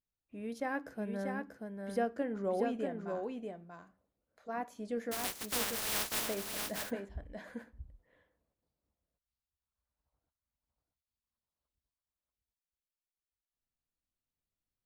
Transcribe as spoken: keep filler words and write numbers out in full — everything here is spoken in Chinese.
瑜伽可能瑜伽可能比较更柔一点吧，柔一点吧。普拉提就是普拉提就是沸腾的沸腾的。